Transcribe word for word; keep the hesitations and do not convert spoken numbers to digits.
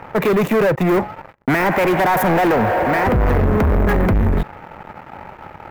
अकेली क्यों रहती हो? मैं तेरी तरह सिंगल हूँ। मैं